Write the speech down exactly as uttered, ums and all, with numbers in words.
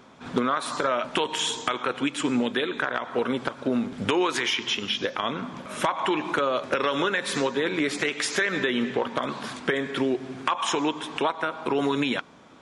Dumneavoastră toți alcătuiți un model care a pornit acum douăzeci și cinci de ani. Faptul că rămâneți model este extrem de important pentru absolut toată România.